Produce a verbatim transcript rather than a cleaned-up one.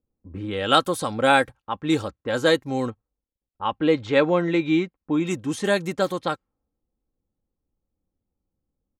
भियेला तो सम्राट आपली हत्या जायत म्हूण. आपलें जेवण लेगीत पयलीं दुसऱ्याक दिता तो चाखूंक.